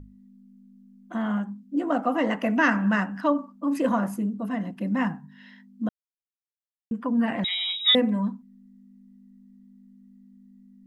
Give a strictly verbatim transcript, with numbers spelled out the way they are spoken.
À, nhưng mà có phải là cái mảng mảng không không chị hỏi xíu, có phải là cái mảng công nghệ game đúng không?